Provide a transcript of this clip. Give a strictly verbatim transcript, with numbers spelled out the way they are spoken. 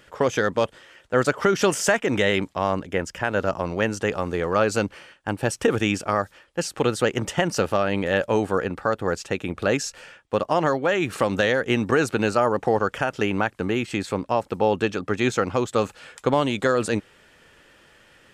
crusher. But there is a crucial second game on against Canada on Wednesday on the horizon, and festivities are, let's put it this way, intensifying uh, over in Perth where it's taking place. But on her way from there in Brisbane is our reporter Kathleen McNamee. She's from Off the Ball, digital producer and host of Come On Ye Girls in